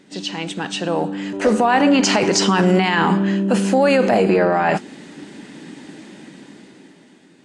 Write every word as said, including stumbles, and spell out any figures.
to change much at all, providing you take the time now before your baby arrives